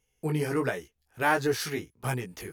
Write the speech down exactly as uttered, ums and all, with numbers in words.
उनीहरूलाई राजश्री भनिन्थ्यो।